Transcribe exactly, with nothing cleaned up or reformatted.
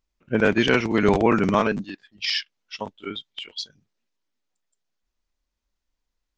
Elle a déjà joué le rôle de Marlène Dietrich, chanteuse, sur scène.